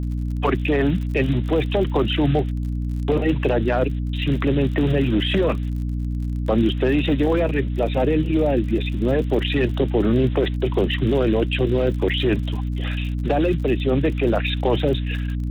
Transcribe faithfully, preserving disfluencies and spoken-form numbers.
porque el, el impuesto al consumo puede entrañar simplemente una ilusión. Cuando usted dice yo voy a reemplazar el I V A del diecinueve por ciento por un impuesto al consumo del ocho o nueve por ciento, da la impresión de que las cosas